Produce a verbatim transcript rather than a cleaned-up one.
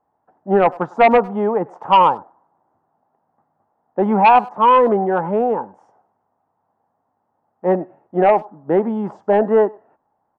You know, for some of you, it's time. That you have time in your hands. And, you know, maybe you spend it